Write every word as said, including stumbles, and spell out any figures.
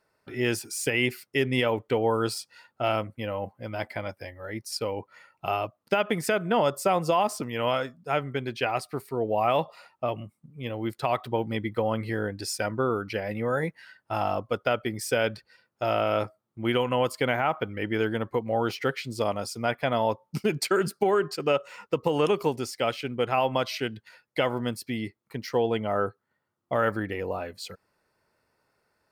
is safe in the outdoors, um, you know, and that kind of thing, right? So uh, that being said, no, it sounds awesome. You know, I, I haven't been to Jasper for a while. Um, you know, we've talked about maybe going here in December or January. Uh, but that being said, uh, we don't know what's going to happen. Maybe they're going to put more restrictions on us, and that kind of turns forward to the, the political discussion, but how much should governments be controlling our, our everyday lives?